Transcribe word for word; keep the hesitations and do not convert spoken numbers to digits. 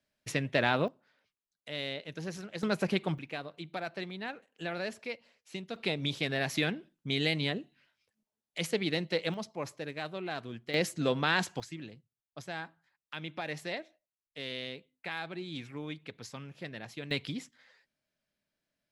se ha enterado. Eh, entonces es, es un mensaje complicado. Y para terminar, la verdad es que siento que mi generación, millennial, es evidente, hemos postergado la adultez lo más posible. O sea, a mi parecer, eh, Cabri y Rui, que pues son generación X,